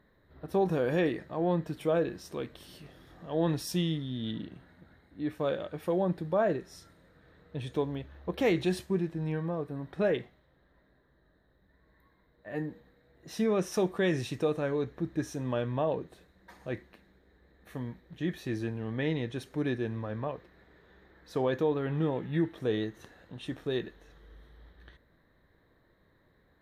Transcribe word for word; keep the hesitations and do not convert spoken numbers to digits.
I told her, hey, I want to try this. Like, I want to see if I if I want to buy this. And she told me, okay, just put it in your mouth and play. And she was so crazy. She thought I would put this in my mouth, like from gypsies in Romania, just put it in my mouth. So I told her, no, you play it, and she played it.